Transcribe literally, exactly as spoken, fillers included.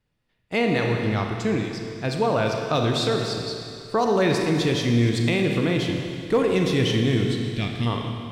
and networking opportunities, as well as other services. For all the latest M T S U news and information, go to M T S U news dot com.